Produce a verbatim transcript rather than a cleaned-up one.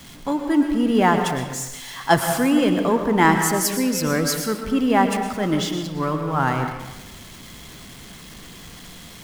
Open Pediatrics, a free and open access resource for pediatric clinicians worldwide.